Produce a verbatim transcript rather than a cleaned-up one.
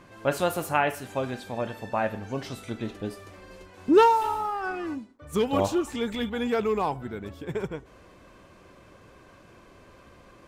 Weißt du, was das heißt? Die Folge ist für heute vorbei, wenn du wunschlos glücklich bist. Nein! So wunschlos glücklich bin ich ja nun auch wieder nicht.